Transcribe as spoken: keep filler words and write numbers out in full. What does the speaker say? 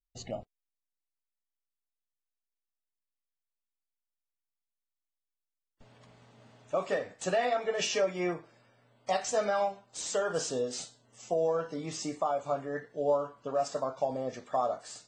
Let's go. Okay, today I'm going to show you X M L services for the U C five hundred or the rest of our Call Manager products.